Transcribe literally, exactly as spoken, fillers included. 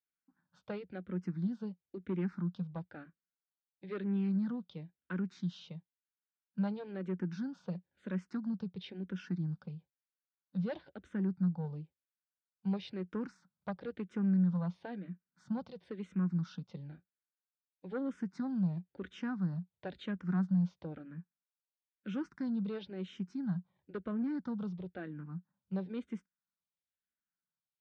Стоит напротив Лизы, уперев руки в бока. Вернее, не руки, а ручище. На нем надеты джинсы с расстегнутой почему-то ширинкой. Верх абсолютно голый. Мощный торс, покрытый темными волосами, смотрится весьма внушительно. Волосы темные, курчавые, торчат в разные стороны. Жесткая небрежная щетина дополняет образ брутального, но вместе с